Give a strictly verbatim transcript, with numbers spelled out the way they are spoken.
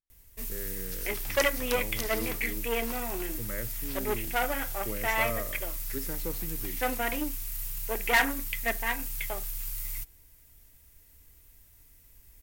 Eh, it's going to be a tremendous day morning. About four or five o'clock. Somebody would come to the bank top